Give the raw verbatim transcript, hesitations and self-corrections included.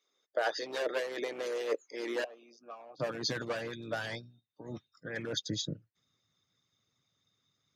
Passenger rail in a area is now serviced by Lyngby Railway Station.